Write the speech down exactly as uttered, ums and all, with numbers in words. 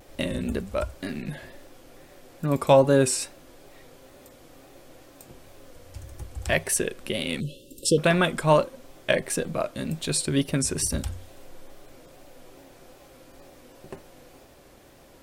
and a button. And we'll call this exit game. Except I might call it exit button just to be consistent.